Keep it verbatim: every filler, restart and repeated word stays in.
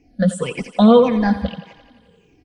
Honestly, it's all or nothing.